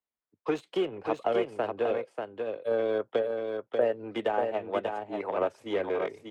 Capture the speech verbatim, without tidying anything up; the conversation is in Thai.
พุชกินครับอเล็กซานเดอร์เออเป็นเป็นบิดาแห่งวรรณคดีของรัสเซียเลย